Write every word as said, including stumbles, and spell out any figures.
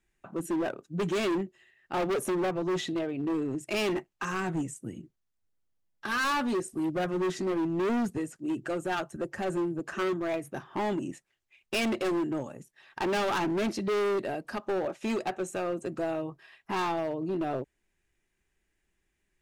with some re- begin uh, with some revolutionary news. And obviously, obviously, revolutionary news this week goes out to the cousins, the comrades, the homies in Illinois. I know I mentioned it a couple, a few episodes ago, how, you know,